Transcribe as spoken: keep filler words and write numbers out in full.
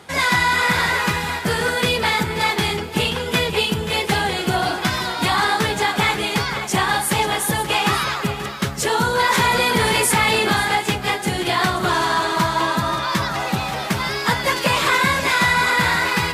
우리 만남은 빙글빙글 돌고 여울 져가는 저 세월 속에 좋아하는 우리 사이 멀어질까 두려워.